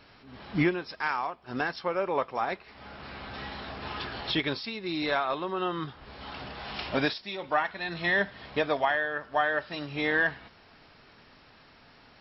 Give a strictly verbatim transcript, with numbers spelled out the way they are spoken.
units out, and that's what it'll look like. So you can see the uh, aluminum or the steel bracket in here. You have the wire wire thing here.